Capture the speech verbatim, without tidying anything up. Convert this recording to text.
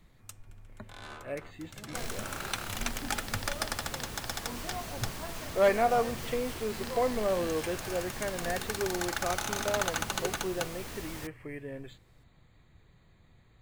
X used to be Alright, now that we've changed the formula a little bit so that it kind of matches what we're talking about, and hopefully that makes it easier for you to understand.